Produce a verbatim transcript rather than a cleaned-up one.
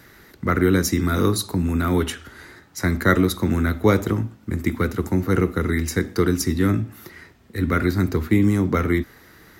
Barrio La Cima dos, Comuna ocho, San Carlos, Comuna cuatro, veinticuatro con Ferrocarril, Sector El Sillón, el Barrio Santo Eufimio, Barrio